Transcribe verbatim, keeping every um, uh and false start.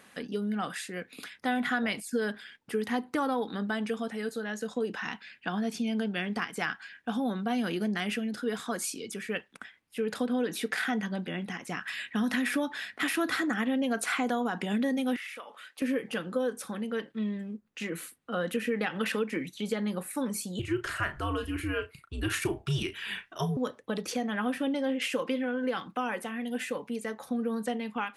英语老师，但是他每次就是他调到我们班之后，他就坐在最后一排，然后他天天跟别人打架，然后我们班有一个男生就特别好奇，就是就是偷偷的去看他跟别人打架，然后他说他说他拿着那个菜刀把别人的那个手，就是整个从那个嗯指呃就是两个手指之间那个缝隙一直砍到了就是你的手臂，哦我我的天呐，然后说那个手变成了两半，加上那个手臂在空中在那块